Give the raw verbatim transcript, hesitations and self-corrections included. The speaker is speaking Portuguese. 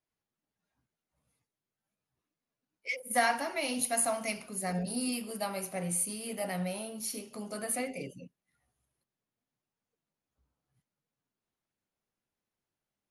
Exatamente, passar um tempo com os amigos, dar uma esparecida na mente, com toda certeza.